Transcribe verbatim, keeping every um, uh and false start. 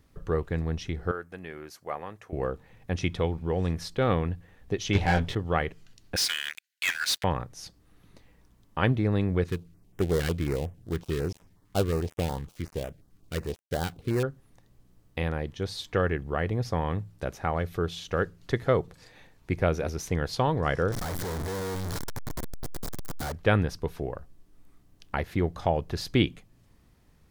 broken when she heard the news while on tour, and she told Rolling Stone that she had to write a song in response. I'm dealing with it the way I deal, which is, I wrote a song, she said. I just sat here, and I just started writing a song. That's how I first start to cope, because as a singer-songwriter, I feel very... I've done this before. I feel called to speak.